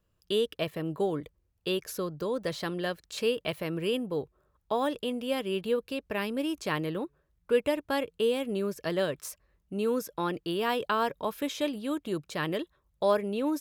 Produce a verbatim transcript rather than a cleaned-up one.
एक FM gold, एक सौ दो दशमलव छह FM rainbow, all India radio के प्राइमरी चैनलों, ट्विटर पर air news alerts, news on A I R official YouTube channel और न्यूज़